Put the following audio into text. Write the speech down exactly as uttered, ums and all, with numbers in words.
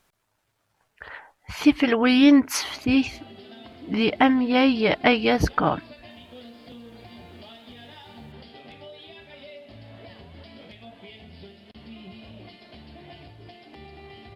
Tifelwiyin n tseftit deg amyag agaz com.